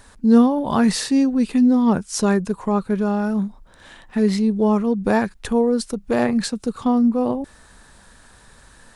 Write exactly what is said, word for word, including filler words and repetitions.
"No, I see we cannot," sighed the crocodile, as he waddled back towards the banks of the Congo.